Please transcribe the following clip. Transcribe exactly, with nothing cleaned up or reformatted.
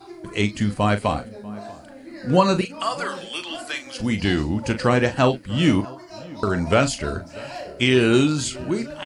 eight two five five. One of the other little things we do to try to help you, our investor, is we